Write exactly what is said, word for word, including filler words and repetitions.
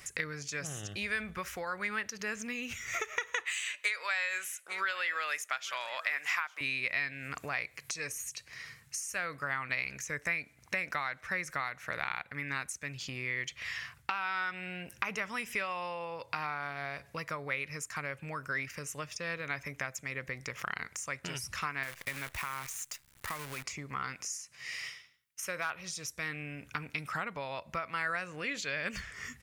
It was just, hmm. even before we went to Disney, it was really, really special and happy and like just so grounding. So thank thank God, praise God for that. I mean, that's been huge. Um, I definitely feel uh, like a weight has kind of, more grief has lifted, and I think that's made a big difference, like just mm. kind of in the past probably two months. So that has just been um, incredible. But my resolution